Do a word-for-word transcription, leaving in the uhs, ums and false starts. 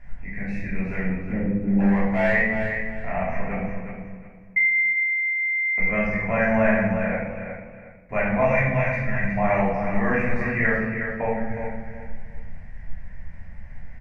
You can see those are, those are more high uh, for the, for the advanced decline line and the plan valley, experience mild conversions here.